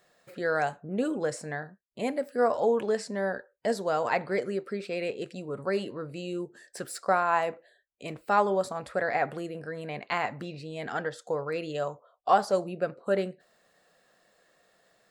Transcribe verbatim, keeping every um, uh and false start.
If you're a new listener, and if you're an old listener as well, I'd greatly appreciate it if you would rate, review, subscribe, and follow us on Twitter at Bleeding Green and at B G N underscore radio. Also, we've been putting